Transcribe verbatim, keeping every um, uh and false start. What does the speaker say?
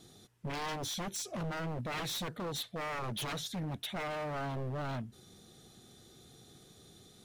Man sits among bicycles while adjusting a tire on one.